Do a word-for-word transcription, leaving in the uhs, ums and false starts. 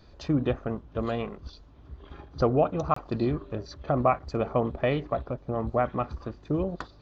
two different domains. So what you'll have to do is come back to the home page by clicking on Webmasters Tools,